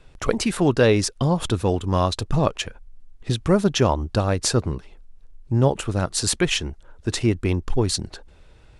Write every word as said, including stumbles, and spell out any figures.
Twenty-four days after Voldemar's departure, his brother John died suddenly, not without suspicion that he had been poisoned.